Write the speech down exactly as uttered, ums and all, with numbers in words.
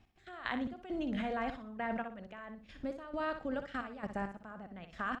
ค่ะอันนี้ก็เป็นหนึ่งไฮไลท์ของโรงแรมเราเหมือนกันไม่ทราบว่าคุณลูกค้าอยากจะสปาแบบไหนคะ